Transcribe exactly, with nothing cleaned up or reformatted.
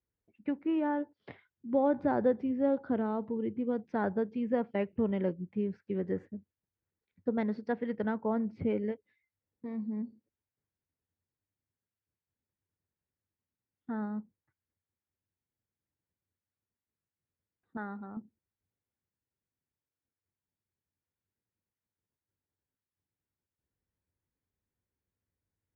क्योंकि यार बहुत ज्यादा चीजें खराब हो रही थी, बहुत ज्यादा चीजें अफेक्ट होने लगी थी उसकी वजह से। तो मैंने सोचा फिर इतना कौन झेले। हम्म हम्म। हाँ हाँ हाँ।